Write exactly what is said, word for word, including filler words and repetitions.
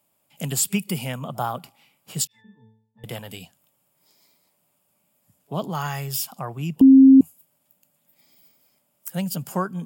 and to speak to him about his identity. What lies are we believing? I think it's important